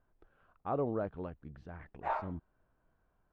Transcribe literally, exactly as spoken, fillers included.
I don't recollect exactly. Some